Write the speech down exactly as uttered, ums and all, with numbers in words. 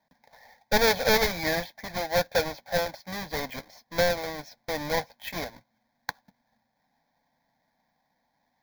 In his early years, Peter worked at his parents' newsagents, Manley's, in North Cheam.